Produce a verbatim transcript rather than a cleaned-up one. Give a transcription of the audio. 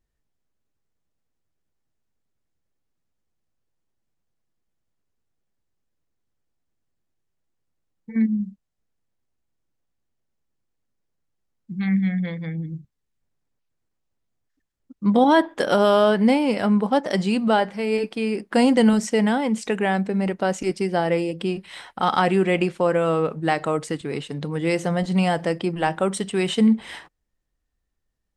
हम्म हम्म हम्म हम्म हम्म हम्म। बहुत अ, नहीं अम, बहुत अजीब बात है ये कि कई दिनों से ना इंस्टाग्राम पे मेरे पास ये चीज़ आ रही है कि are you ready for a blackout situation. तो मुझे ये समझ नहीं आता कि ब्लैकआउट सिचुएशन